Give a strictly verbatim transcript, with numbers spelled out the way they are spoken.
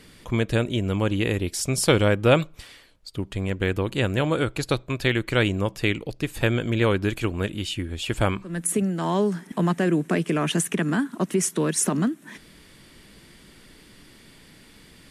Komiteen Ine Marie Eriksen Søreide. Stortinget ble dog enige om å øke støtten til Ukraina til åttifem milliarder kroner i tjue tjuefem. Som et signal om at Europa ikke lar seg skremme, at vi står sammen.